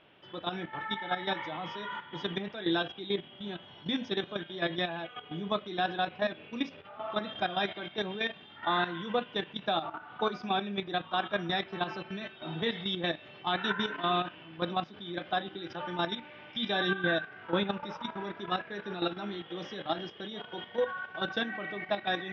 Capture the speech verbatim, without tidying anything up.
अस्पताल में भर्ती कराया गया, जहां से उसे बेहतर इलाज के लिए बिम्स रेफर किया गया है। युवक इलाजरत है। पुलिस त्वरित कार्रवाई करते हुए युवक के पिता को इस मामले में गिरफ्तार कर न्यायिक हिरासत में भेज दी है। आगे भी बदमाशों की गिरफ्तारी के लिए छापेमारी की जा रही है। वहीं हम तीसरी खबर की बात करें तो नालंदा में एक दिवसीय राज्य स्तरीय खो खो और चयन प्रतियोगिता का आयोजन